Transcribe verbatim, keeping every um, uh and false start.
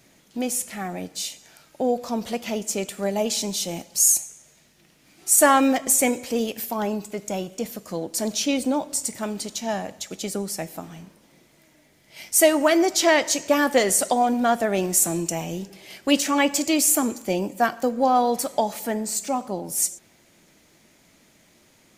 miscarriage, or complicated relationships. Some simply find the day difficult and choose not to come to church, which is also fine. So when the church gathers on Mothering Sunday, we try to do something that the world often struggles.